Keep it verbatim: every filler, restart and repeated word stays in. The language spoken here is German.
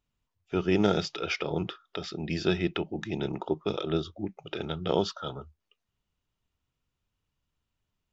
Verena ist erstaunt, dass in dieser heterogenen Gruppe alle so gut miteinander auskamen.